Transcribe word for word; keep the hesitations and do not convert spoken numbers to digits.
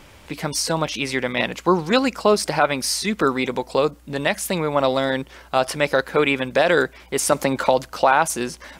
becomes so much easier to manage. We're really close to having super readable code. The next thing we want to learn uh, to make our code even better is something called classes.